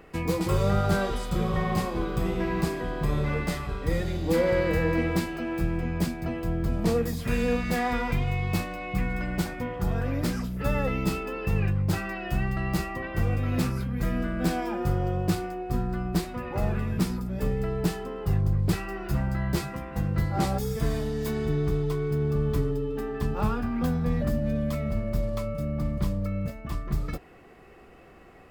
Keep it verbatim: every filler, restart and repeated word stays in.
Well, words don't mean much anyway. What is real now? What is fake? What is real now? What is fake? I guess I'm a lingering.